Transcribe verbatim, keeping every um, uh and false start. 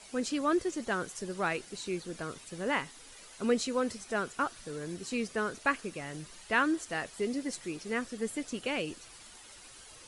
When she wanted to dance to the right, the shoes would dance to the left, and when she wanted to dance up the room, the shoes danced back again, down the steps, into the street and out of the city gate.